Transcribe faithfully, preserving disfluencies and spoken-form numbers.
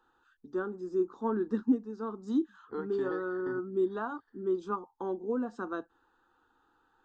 le dernier des écrans, le dernier des ordis. Ok. Mais, euh, mais là, mais genre, en gros, là, ça va